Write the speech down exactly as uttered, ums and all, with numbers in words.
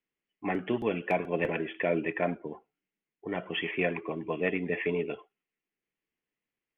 Mantuvo el cargo de mariscal de campo, una posición con poder indefinido.